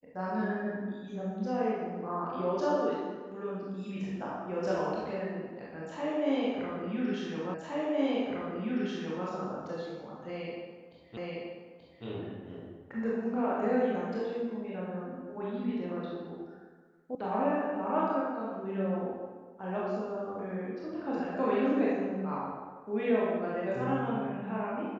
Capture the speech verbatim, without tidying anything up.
나는 이 남자의 뭔가 여자도 물론 이입이 된다. 이 여자가 어떻게든 약간 삶의 그런 의유를 주려고 하 삶의 그런 의유를 주려고 하잖아, 남자 주인공한테. 네. 음 음. 근데 뭔가 내가 이 남자 주인공이라면 뭐가 이입이 돼 가지고 어 나라 나라도 약간 오히려 안락사를 선택하지 않을까? 뭐 이런 생각이 드는 거야. 오히려 뭔가 내가 사랑하는 음. 사람이